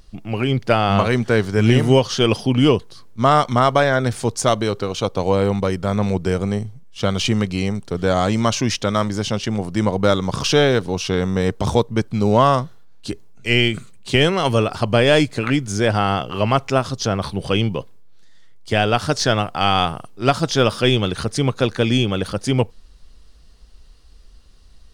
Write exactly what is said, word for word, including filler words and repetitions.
מראים את הריווח של החוליות. מה, מה הבעיה הנפוצה ביותר שאתה רואה היום בעידן המודרני, שאנשים מגיעים? אתה יודע, האם משהו השתנה מזה שאנשים עובדים הרבה על מחשב, או שהם פחות בתנועה? כן, אבל הבעיה העיקרית זה הרמת לחץ שאנחנו חיים בה. כי הלחץ, הלחץ של החיים, הלחצים הכלכליים, הלחצים